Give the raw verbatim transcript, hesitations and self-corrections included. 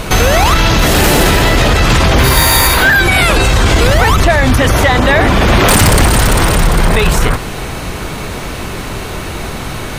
Return to sender. Face it.